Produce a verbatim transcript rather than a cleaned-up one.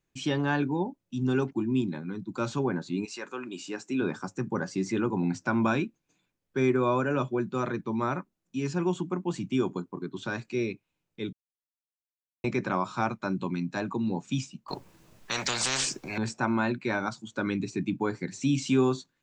inician algo y no lo culminan, ¿no? En tu caso, bueno, si bien es cierto, lo iniciaste y lo dejaste, por así decirlo, como un stand-by, pero ahora lo has vuelto a retomar y es algo súper positivo, pues, porque tú sabes que el tiene que trabajar tanto mental como físico. Entonces, no está mal que hagas justamente este tipo de ejercicios